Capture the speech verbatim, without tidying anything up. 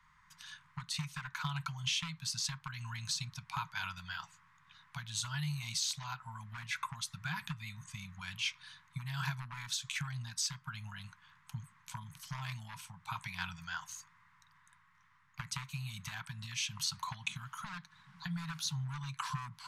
What teeth that are conical in shape as the separating rings seem to pop out of the mouth. By designing a slot or a wedge across the back of the, the wedge, you now have a way of securing that separating ring from, from flying off or popping out of the mouth. By taking a dappen dish and some cold cure acrylic, I made up some really crude